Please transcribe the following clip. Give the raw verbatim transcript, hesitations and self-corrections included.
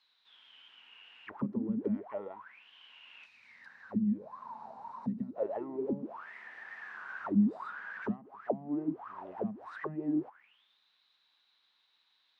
You put the lid back on, and you take out that angle, and you drop the phone in, and you drop the screen.